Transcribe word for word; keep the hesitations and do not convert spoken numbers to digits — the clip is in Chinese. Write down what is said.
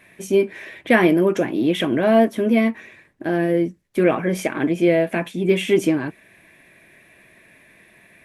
心，这样也能够转移，省着成天呃就老是想这些发脾气的事情啊。